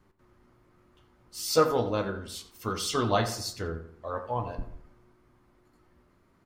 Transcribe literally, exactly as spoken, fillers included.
Several letters for Sir Leicester are upon it.